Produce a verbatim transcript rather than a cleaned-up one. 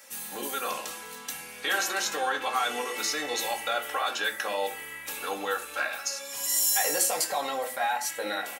Moving on. Here's their story behind one of the singles off that project called Nowhere Fast. This song's called Nowhere Fast, and uh,